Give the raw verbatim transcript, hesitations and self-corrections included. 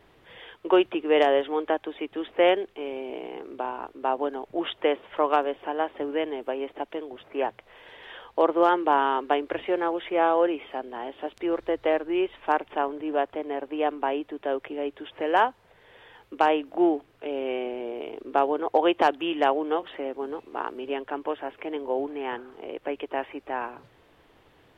goitik bera desmontatu zituzten, e, ba, ba, bueno, ustez froga bezala zeuden e, baieztapen guztiak. Orduan, ba, ba impresio nagusia hori izan da. Ez zazpi urte eta erdiz, fartza handi baten erdian bahituta eduki gaituztela, bai gu, e, ba, bueno, hogeita bi lagunok, ze, bueno, ba, Miriam Campos azkenengo unean e, paiketa hasita